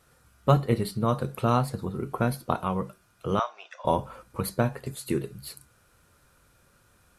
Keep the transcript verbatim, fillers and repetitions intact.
But it is not a class that was requested by our alumni or prospective students.